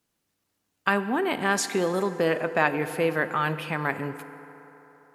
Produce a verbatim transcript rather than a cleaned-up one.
I want to ask you a little bit about your favorite on-camera environment.